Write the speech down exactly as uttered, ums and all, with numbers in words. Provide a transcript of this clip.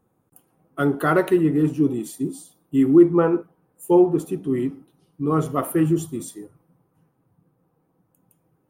Encara que hi hagués judicis i Whitman fou destituït, no es va fer justícia.